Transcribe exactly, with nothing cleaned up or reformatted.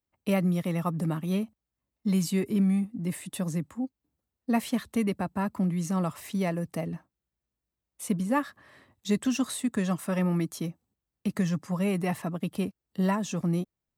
et admirer les robes de mariée, les yeux émus des futurs époux, la fierté des papas conduisant leurs filles à l'hôtel. C'est bizarre, j'ai toujours su que j'en ferais mon métier et que je pourrais aider à fabriquer la journée